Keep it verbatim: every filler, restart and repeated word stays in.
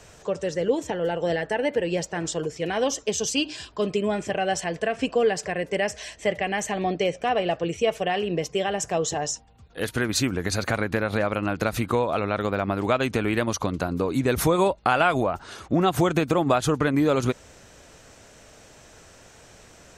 Cortes de luz a lo largo de la tarde, pero ya están solucionados. Eso sí, continúan cerradas al tráfico las carreteras cercanas al Monte Ezcaba y la Policía Foral investiga las causas. Es previsible que esas carreteras reabran al tráfico a lo largo de la madrugada y te lo iremos contando. Y del fuego al agua. Una fuerte tromba ha sorprendido a los